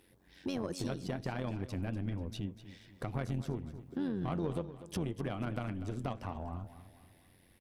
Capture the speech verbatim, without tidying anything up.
灭火器，要家家用的简单的灭火器，赶快先处理。嗯，然后如果说处理不了，那当然你就是到逃啊。